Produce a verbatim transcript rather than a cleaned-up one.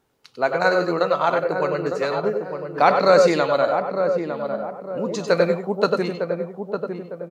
லக்னாதிபதியுடன் ஆறு எட்டு பன்னெண்டு சேர்ந்து காற்று ராசியில் அமர காற்று ராசியில் அமர மூச்சு திணறி கூட்டத்தில் கூட்டத்தில்